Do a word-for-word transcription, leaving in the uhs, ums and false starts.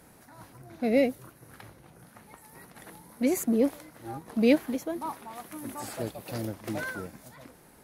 Hey, this is beef. Huh? Beef, this one? It's like a kind of beef, yeah.